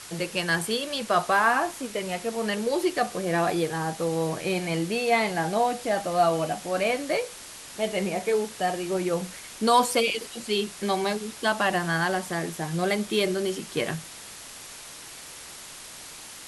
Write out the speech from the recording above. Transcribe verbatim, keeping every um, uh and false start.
De que nací, mi papá, si tenía que poner música, pues era vallenato en el día, en la noche, a toda hora. Por ende, me tenía que gustar, digo yo. No sé, eso sí, no me gusta para nada la salsa. No la entiendo ni siquiera.